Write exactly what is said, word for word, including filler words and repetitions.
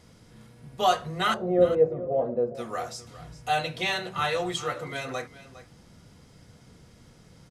but not nearly as important as the rest. And again, I always recommend like